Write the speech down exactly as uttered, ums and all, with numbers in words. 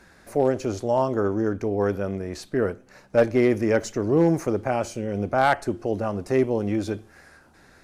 four inches longer rear door than the Spirit. That gave the extra room for the passenger in the back to pull down the table and use it